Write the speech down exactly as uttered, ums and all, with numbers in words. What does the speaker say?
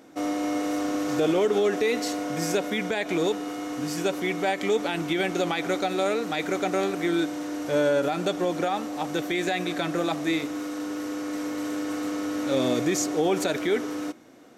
The load voltage, this is a feedback loop. This is the feedback loop and given to the microcontroller. Microcontroller will uh, run the program of the phase angle control of the uh, this whole circuit.